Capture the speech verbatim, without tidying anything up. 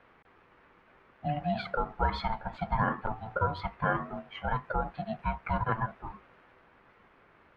Il disco può essere considerato un concept album su racconti di Edgar Allan Poe.